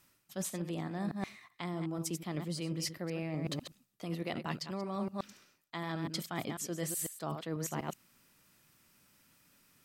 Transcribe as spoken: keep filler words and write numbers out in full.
office in Vienna um, once he'd kind of resumed his career and things were getting back to normal. Um, to find so this doctor was like,